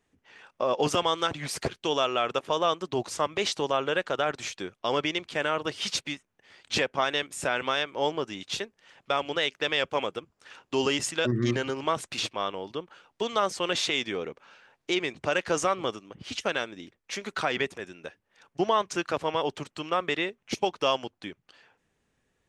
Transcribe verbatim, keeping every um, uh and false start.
Ee, O zamanlar yüz kırk dolarlarda falandı, doksan beş dolarlara kadar düştü. Ama benim kenarda hiçbir cephanem, sermayem olmadığı için ben buna ekleme yapamadım. Dolayısıyla Hı hı. inanılmaz pişman oldum. Bundan sonra şey diyorum. Emin, para kazanmadın mı? Hiç önemli değil. Çünkü kaybetmedin de. Bu mantığı kafama oturttuğumdan beri çok daha mutluyum.